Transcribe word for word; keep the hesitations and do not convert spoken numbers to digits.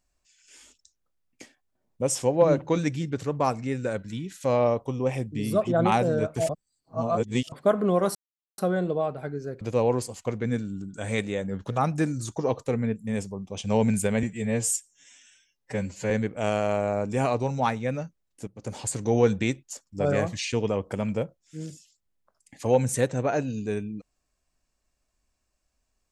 بس فهو مم. كل جيل بيتربى على الجيل اللي قبليه، فكل واحد بالظبط بيجيب يعني معاه آه، الاتفاق آه، آه، آه، الريح. افكار بنورثها بين لبعض، حاجه زي كده. ده توارث افكار بين الاهالي يعني، بيكون عند الذكور اكتر من الاناث برضه، عشان هو من زمان الاناث كان فاهم يبقى ليها ادوار معينه تبقى تنحصر جوه البيت، لا ليها في ايوه. الشغل او الكلام ده. مم. فهو من ساعتها بقى ال-